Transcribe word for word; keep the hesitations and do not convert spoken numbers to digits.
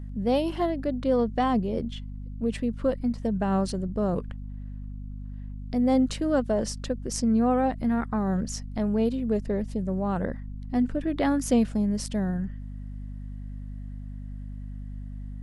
They had a good deal of baggage, which we put into the bows of the boat, and then two of us took the Señora in our arms and waded with her through the water, and put her down safely in the stern.